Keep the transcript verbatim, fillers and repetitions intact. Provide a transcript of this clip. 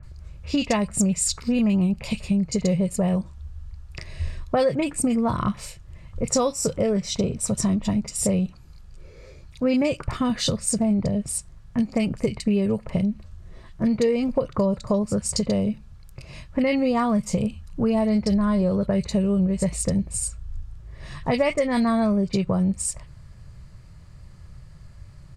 He drags me screaming and kicking to do his will. While it makes me laugh, it also illustrates what I'm trying to say. We make partial surrenders and think that we are open and doing what God calls us to do, when in reality we are in denial about our own resistance. I read in an analogy once